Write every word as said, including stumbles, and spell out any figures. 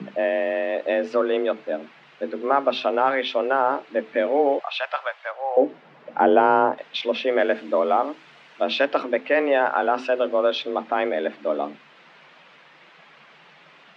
זולים יותר. לדוגמה, בשנה הראשונה בפרו, השטח בפרו עלה שלושים אלף דולר, והשטח בקניה עלה סדר גודל של מאתיים אלף דולר.